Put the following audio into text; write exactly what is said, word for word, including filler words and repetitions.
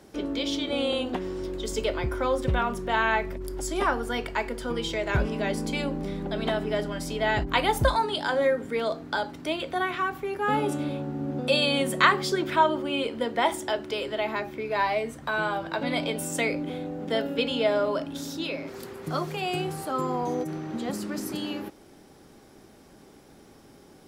conditioning, just to get my curls to bounce back. So yeah, I was like, I could totally share that with you guys too. Let me know if you guys want to see that. I guess the only other real update that I have for you guys is actually probably the best update that I have for you guys. Um, I'm gonna insert the video here. Okay, so just received